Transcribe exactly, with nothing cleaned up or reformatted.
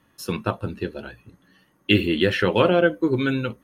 Senṭaqen tibratin, ihi yyac uɣur ara ggugmen.